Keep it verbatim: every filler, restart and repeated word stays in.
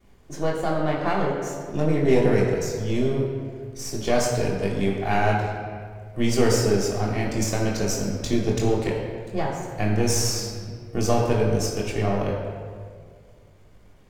With some of my colleagues. Let me reiterate this. You suggested that you add resources on anti-Semitism to the toolkit. Yes. And this resulted in this vitriolic